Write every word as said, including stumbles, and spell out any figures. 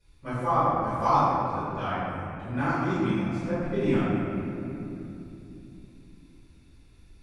My father, my father, said the dying man, do not leave me thus. Have pity on me.